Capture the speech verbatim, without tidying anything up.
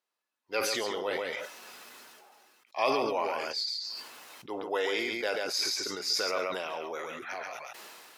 That's the only way. Otherwise, the way that the system is set up now, where you have